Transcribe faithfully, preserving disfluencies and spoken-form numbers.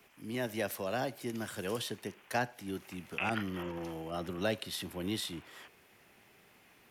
μια διαφορά και να χρεώσετε κάτι, ότι αν ο Ανδρουλάκης συμφωνήσει